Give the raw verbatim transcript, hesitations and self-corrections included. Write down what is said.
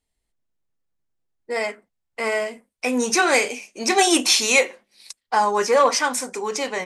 对，呃，哎，你这么你这么一提，呃，我觉得我上次读这本